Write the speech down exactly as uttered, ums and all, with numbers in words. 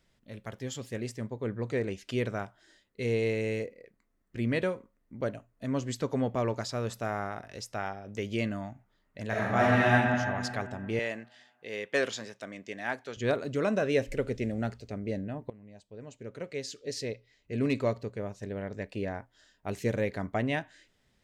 el Partido Socialista, un poco el bloque de la izquierda. Eh, primero, bueno, hemos visto cómo Pablo Casado está, está de lleno en la campaña, incluso Abascal también, eh, Pedro Sánchez también tiene actos, Yolanda Díaz creo que tiene un acto también, ¿no?, con Unidas Podemos, pero creo que es ese el único acto que va a celebrar de aquí a, al cierre de campaña.